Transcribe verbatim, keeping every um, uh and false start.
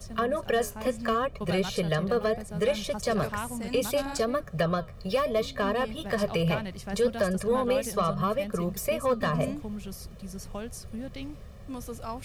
अनुप्रस्थ काट दृश्य लंबवत दृश्य चमक, इसे चमक दमक या लश्कारा भी कहते हैं, जो तंतुओं में स्वाभाविक रूप से होता है।